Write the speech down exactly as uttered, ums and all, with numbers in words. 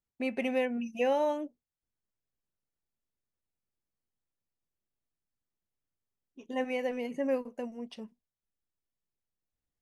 Mi primer millón, la mía también, esa me gusta mucho.